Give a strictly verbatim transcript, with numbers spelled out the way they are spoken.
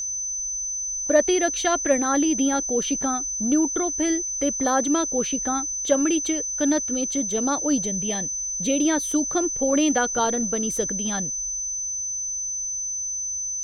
प्रतिरक्षा प्रणाली दियां कोशिकां, न्यूट्रोफिल ते प्लाज्मा कोशिकां, चमड़ी च घनत्वें च जमा होई जंदियां न, जेह्‌ड़ियां सूखम फोड़ें दा कारण बनी सकदियां न।